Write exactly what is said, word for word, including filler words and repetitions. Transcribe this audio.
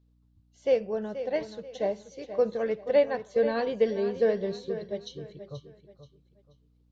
Seguono tre successi contro le tre nazionali delle isole del Sud Pacifico.